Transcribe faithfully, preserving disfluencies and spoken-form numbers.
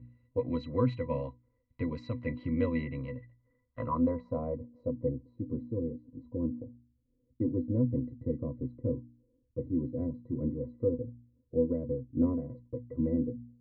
What was worst of all, there was something humiliating in it, and on their side, something supercilious and scornful. It was nothing to take off his coat, but he was asked to undress further, or rather, not asked but commanded,